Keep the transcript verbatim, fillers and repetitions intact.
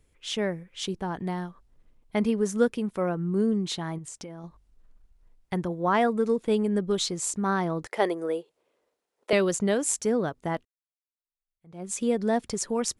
Sure, she thought now, and he was looking for a moonshine still. And the wild little thing in the bushes smiled cunningly. There was no still up that, and as he had left his horse